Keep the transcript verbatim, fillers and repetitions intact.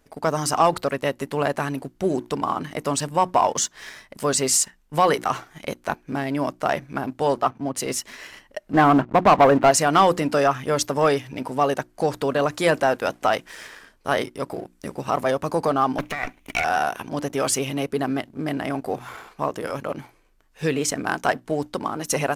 kuka tahansa auktoriteetti tulee tähän niin kuin puuttumaan, että on se vapaus, että voi siis valita, että mä en juo tai mä en polta, mutta siis nämä on vapaa-valintaisia nautintoja, joista voi niin kuin valita kohtuudella kieltäytyä tai, tai joku, joku harva jopa kokonaan, mutta, ää, mutta jo siihen ei pidä me, mennä jonkun valtiojohdon hölisemään tai puuttumaan, että se herättää